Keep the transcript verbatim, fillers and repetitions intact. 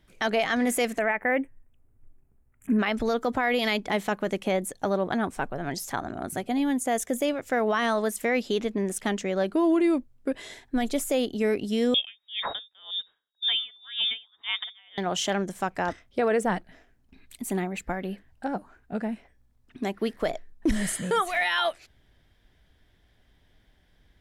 Okay, I'm going to say for the record, my political party, and I, I fuck with the kids a little. I don't fuck with them. I just tell them. I was like, anyone says, because they were, for a while, it was very heated in this country. Like, oh, what do you, I'm like, just say you're, you, and it'll shut them the fuck up. Yeah, what is that? It's an Irish party. Oh, okay. Like, we quit. We're out.